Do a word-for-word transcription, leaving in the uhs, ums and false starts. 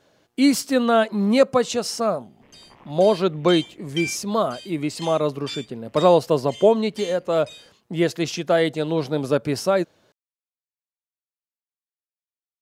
Истина не по часам может быть весьма и весьма разрушительной. Пожалуйста, запомните это, если считаете нужным записать.